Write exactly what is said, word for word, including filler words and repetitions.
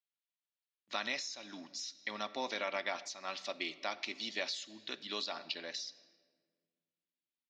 Vanessa Lutz è una povera ragazza analfabeta che vive a sud di Los Angeles.